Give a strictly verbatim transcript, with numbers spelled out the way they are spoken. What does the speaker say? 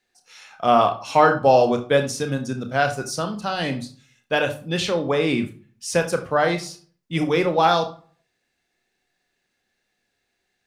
uh, hardball with Ben Simmons in the past, that sometimes that initial wave sets a price. You wait a while,